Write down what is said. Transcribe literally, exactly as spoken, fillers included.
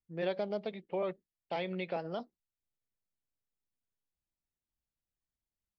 मेरा करना था कि थोड़ा टाइम निकालना।